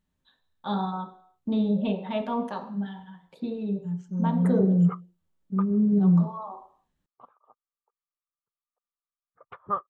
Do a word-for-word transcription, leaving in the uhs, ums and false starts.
เอ่อมีเหตุให้ต้องกลับมาที่อืบ้านเกิดมอืแล้วก็ม